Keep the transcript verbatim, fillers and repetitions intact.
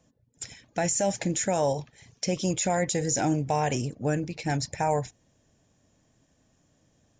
By self-control, taking charge of his own body, one becomes powerful.